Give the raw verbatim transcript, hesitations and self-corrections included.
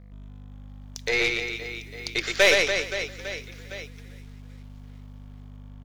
a, a, a fake.